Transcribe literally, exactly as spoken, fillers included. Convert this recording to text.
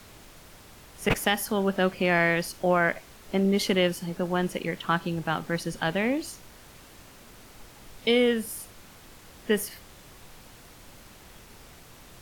successful with O K Rs or initiatives like the ones that you're talking about versus others is this